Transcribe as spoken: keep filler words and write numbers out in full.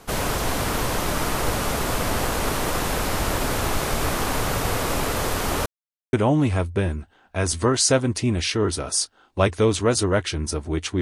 Could only have been, as verse seventeen assures us, like those resurrections of which we